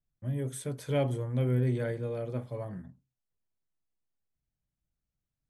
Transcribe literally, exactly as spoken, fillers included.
mı yoksa Trabzon'da böyle yaylalarda falan mı?